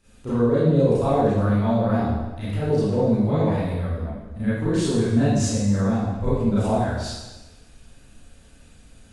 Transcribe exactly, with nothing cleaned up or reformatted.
There were red and yellow flowers burning all around, and kettles of boiling oil hanging over them, and a queer sort of men standing around, poking the fires.